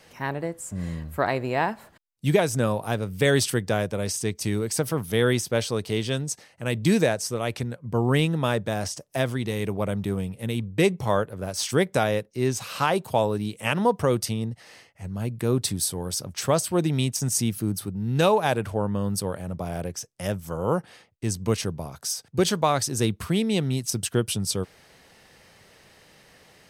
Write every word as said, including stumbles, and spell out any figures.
candidates mm. for I V F. You guys know I have a very strict diet that I stick to, except for very special occasions. And I do that so that I can bring my best every day to what I'm doing. And a big part of that strict diet is high quality animal protein and my go-to source of trustworthy meats and seafoods with no added hormones or antibiotics ever is ButcherBox. ButcherBox is a premium meat subscription service.